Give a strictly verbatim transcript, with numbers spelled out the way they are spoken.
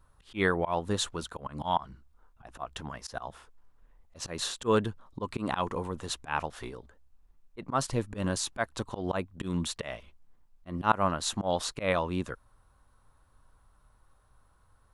Here, while this was going on, I thought to myself, as I stood looking out over this battlefield, it must have been a spectacle like doomsday, and not on a small scale either.